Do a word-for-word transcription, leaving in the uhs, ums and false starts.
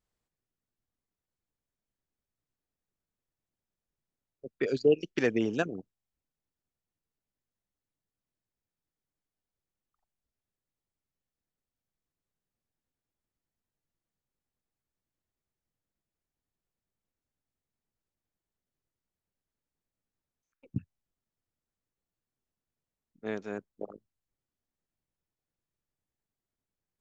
Bir özellik bile değil, değil mi? Evet, evet.